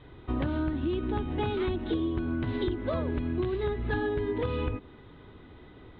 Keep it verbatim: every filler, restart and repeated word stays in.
Los hitos ven aquí y ¡pum! Una sonrisa.